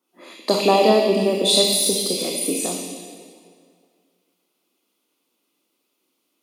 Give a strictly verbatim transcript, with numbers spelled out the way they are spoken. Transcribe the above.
Doch leider weniger geschäftstüchtig als dieser.